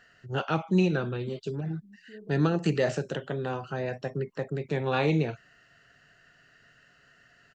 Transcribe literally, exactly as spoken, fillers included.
nge-up nih namanya, cuman memang tidak seterkenal kayak teknik-teknik yang lain ya.